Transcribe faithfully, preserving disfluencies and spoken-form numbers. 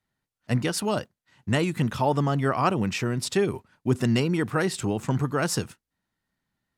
And guess what? Now you can call them on your auto insurance too with the Name Your Price tool from Progressive.